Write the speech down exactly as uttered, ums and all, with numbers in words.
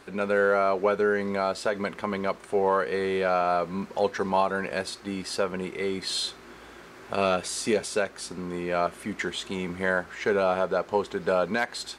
Another uh, weathering uh, segment coming up for a uh, ultra modern S D seventy Ace uh, C S X in the uh, future scheme here. Should uh, have that posted uh, next.